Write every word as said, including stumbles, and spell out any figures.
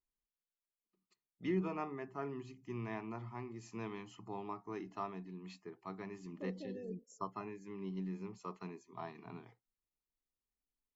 Bir dönem metal müzik dinleyenler hangisine mensup olmakla itham edilmiştir? Paganizm, Satanizm. deccelizm, satanizm, nihilizm, satanizm. Aynen öyle.